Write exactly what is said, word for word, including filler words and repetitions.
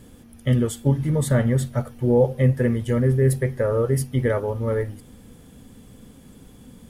En los últimos años actuó entre millones de espectadores y grabó nueve discos.